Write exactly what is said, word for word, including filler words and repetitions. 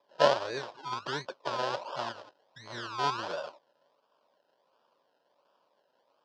Five, you don't all have pneumonia.